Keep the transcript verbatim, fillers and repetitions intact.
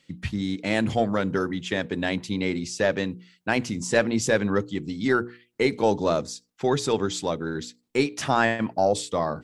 M V P and Home Run Derby champ in nineteen eighty-seven, nineteen seventy-seven Rookie of the Year, eight Gold Gloves, four Silver Sluggers, eight-time All-Star,